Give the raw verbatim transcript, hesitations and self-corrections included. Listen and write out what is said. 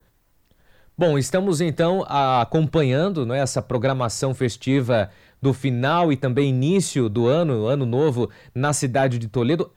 Bom, estamos então acompanhando, né, essa programação festiva do final e também início do ano, ano novo, na cidade de Toledo.